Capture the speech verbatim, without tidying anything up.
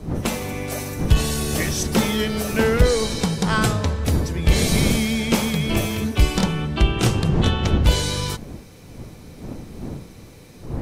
Just do you know how to begin?